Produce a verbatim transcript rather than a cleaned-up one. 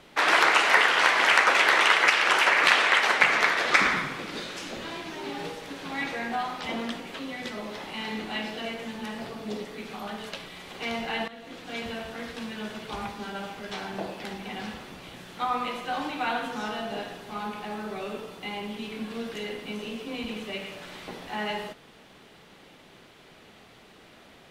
Um, it's the only violin sonata that Franck ever wrote, and he composed it in eighteen eighty-six as